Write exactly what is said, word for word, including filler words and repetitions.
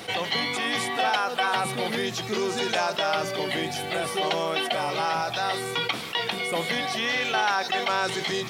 São vinte estradas, com vinte cruzilhadas, com vinte expressões caladas. São vinte lágrimas e vinte